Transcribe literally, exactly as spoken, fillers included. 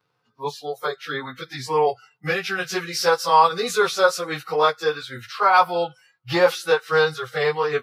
this little fake tree. We put these little miniature nativity sets on, and these are sets that we've collected as we've traveled, gifts that friends or family have